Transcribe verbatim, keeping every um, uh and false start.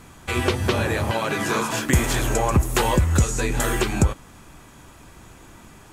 Ain't nobody hard as us. Bitches wanna fuck cause they hurt them.